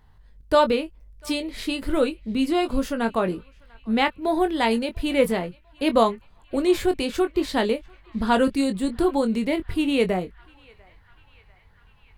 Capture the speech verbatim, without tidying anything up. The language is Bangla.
তবে, চীন শীঘ্রই বিজয় ঘোষণা করে, ম্যাকমোহন লাইনে ফিরে যায় এবং ঊনিশশো তেষট্টি সালে ভারতীয় যুদ্ধবন্দীদের ফিরিয়ে দেয়।